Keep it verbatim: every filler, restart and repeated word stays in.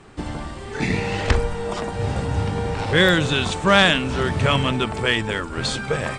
Here's his friends are coming to pay their respects.